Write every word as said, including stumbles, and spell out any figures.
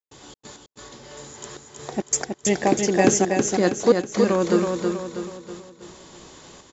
Расскажи, как тебя зовут и откуда ты родом?